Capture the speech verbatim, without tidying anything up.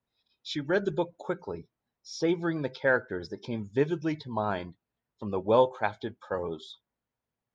She read the book quickly, savoring the characters that came vividly to mind from the well-crafted prose.